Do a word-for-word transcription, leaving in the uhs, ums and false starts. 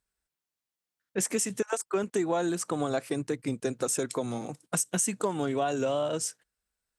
Es que si te das cuenta, igual es como la gente que intenta hacer como, as- así como igual Us.